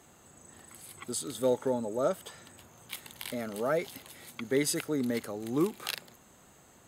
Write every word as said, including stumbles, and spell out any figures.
This is Velcro on the left and right. You basically make a loop